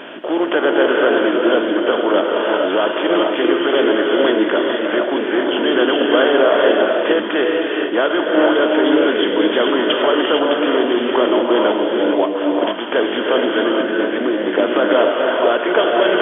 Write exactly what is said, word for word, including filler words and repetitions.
kurutakatarisana nezera dzinotakura zvatinotengesera nedzimwe nyika dzekunze zvinoenda nekubhaira tete yave kuuya seimwe nzvimbo ichange ichikwanisa kuti tive nemukana wekuenda kugungwa kuti tifambidzane nedzimwe nyika. Saka hatingakwanisa